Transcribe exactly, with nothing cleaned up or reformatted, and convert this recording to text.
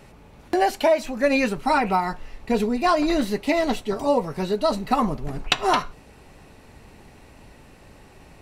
In this case, we're going to use a pry bar because we got to use the canister over because it doesn't come with one. Ah!